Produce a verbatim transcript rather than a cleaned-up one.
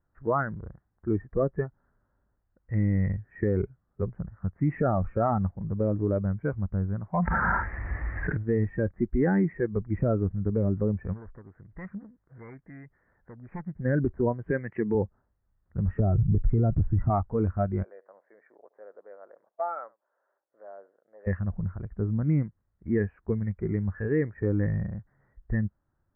שבועיים, תלוי סיטואציה, אה, של, לא משנה, חצי שעה או שעה, אנחנו נדבר על זה אולי בהמשך, מתי זה נכון, ושהציפייה היא שבפגישה הזאת נדבר על דברים שהם לא סטטוסים טכניים, והייתי, והפגישה תתנהל בצורה מסוימת שבו, למשל, בתחילת השיחה כל אחד יעלה את הנושאים שהוא רוצה לדבר עליהם הפעם, ואז נראה איך אנחנו נחלק את הזמנים, יש כל מיני כלים אחרים של תן